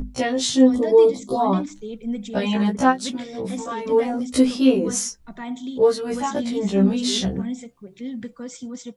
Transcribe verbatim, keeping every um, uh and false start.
tension towards God by an attachment of my will to His was without intermission.